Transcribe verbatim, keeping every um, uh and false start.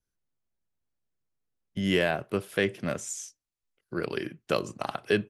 Yeah, the fakeness really does not. It